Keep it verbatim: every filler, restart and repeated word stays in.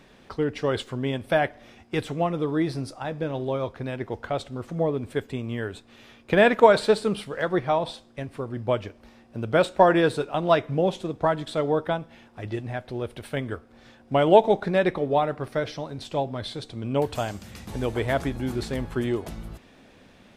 Clear choice for me. In fact, it's one of the reasons I've been a loyal Kinetico customer for more tthan fifteen years. Kinetico has systems for every house and for every budget. And the best part is that unlike most of the projects I work on, I didn't have to lift a finger. My local Kinetico water professional installed my system in no time, and they'll be happy to do the same for you.